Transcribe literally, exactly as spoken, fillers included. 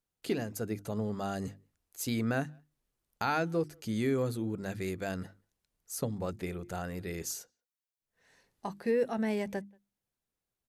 Kilencedik tanulmány. Címe: Áldott, ki jő az Úr nevében. Szombat délutáni rész. A kő, amelyet a